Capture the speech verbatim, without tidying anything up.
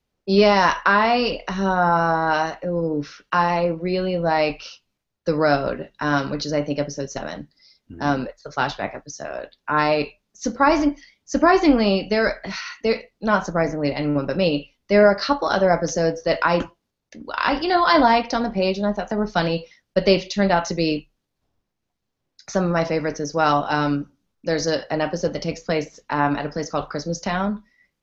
Yeah, I uh, oof, I really like The Road, um, which is I think episode seven. Mm-hmm. Um, it's the flashback episode. I surprising, surprisingly, there, there not surprisingly to anyone but me, there are a couple other episodes that I, I, you know, I liked on the page and I thought they were funny, but they've turned out to be some of my favorites as well. Um, there's a, an episode that takes place um, at a place called Christmas Town,